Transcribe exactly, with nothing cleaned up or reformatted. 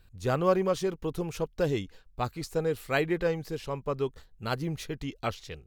জানুয়ারি মাসের প্রথম সপ্তাহেই পাকিস্তানের ফ্রাইডে টাইমসের সম্পাদক নাজিম শেঠি আসছেন